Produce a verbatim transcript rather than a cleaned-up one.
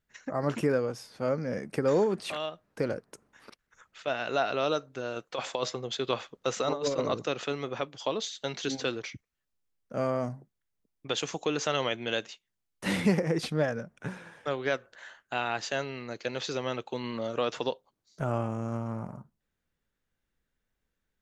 عمل كده بس فاهم يعني كده اهو تشك، اه. طلعت. فلا الولد تحفة أصلا، تمثيله تحفة. بس أنا أصلا هو أكتر فيلم بحبه خالص انترستيلر. اه. بشوفه كل سنة يوم عيد ميلادي. اشمعنى؟ لا بجد. آه، عشان كان نفسي زمان أكون رائد فضاء. اه